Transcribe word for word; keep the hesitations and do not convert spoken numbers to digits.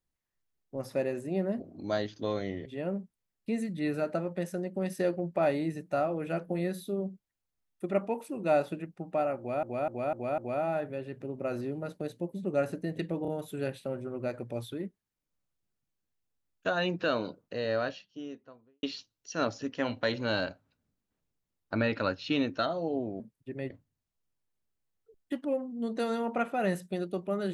Umas fériasinhas, né? Mais longe. De ano. quinze dias. Eu tava pensando em conhecer algum país e tal. Eu já conheço. Fui para poucos lugares. Fui para o Paraguai, Guá, Guá, Guá, viajei pelo Brasil, mas conheço poucos lugares. Você tem tempo alguma sugestão de um lugar que eu posso ir? Cara, então, é, eu acho que talvez, sei lá, você quer um país na América Latina e tal, ou De meio. Tipo, não tenho nenhuma preferência, porque ainda tô planejando.